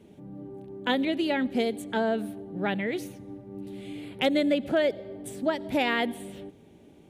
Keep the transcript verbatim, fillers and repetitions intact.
under the armpits of runners. And then they put sweat pads